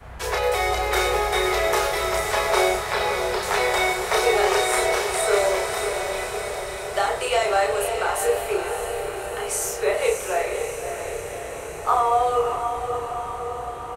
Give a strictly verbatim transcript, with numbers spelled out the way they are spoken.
Swear it, right? Um,